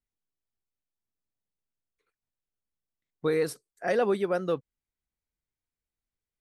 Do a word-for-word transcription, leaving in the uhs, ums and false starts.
Pues ahí la voy llevando.